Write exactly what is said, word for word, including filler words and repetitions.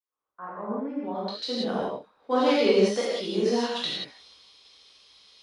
I only want to know what it is that he is after.